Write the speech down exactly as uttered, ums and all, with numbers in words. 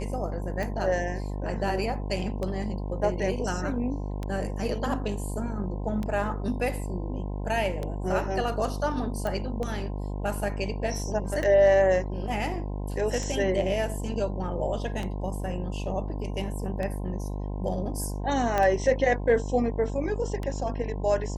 dez horas, é verdade. É, aí daria tempo, né? A gente poderia Dá tempo, ir lá. Sim. Aí eu tava pensando comprar um perfume pra ela, sabe? Uhum. Porque ela gosta muito de sair do banho, passar aquele perfume. Você, é... né? Eu Você sei. tem ideia, assim, de alguma loja que a gente possa ir no shopping que tem, assim, um perfumes bons? Ah, e você quer perfume, perfume ou você quer só aquele body